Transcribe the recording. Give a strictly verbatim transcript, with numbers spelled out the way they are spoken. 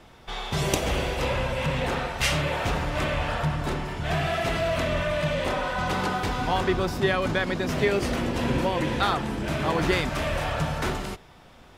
More people see our badminton skills, the more we up our game.